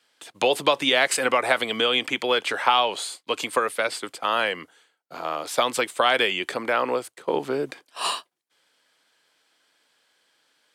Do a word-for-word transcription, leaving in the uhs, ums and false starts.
It's both about the acts and about having a million people at your house looking for a festive time. Uh, sounds like Friday. You come down with COVID.